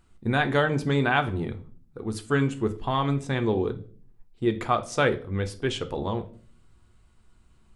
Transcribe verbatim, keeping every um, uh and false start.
In that garden's main avenue, that was fringed with palm and sandalwood, he had caught sight of Miss Bishop alone.